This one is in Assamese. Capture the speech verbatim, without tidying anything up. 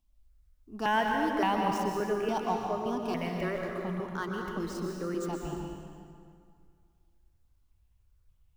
গা ধুই গা মচিবলগীয়া অসমীয়া কেলেণ্ডাৰ এখনো আনি থৈছো লৈ যাবি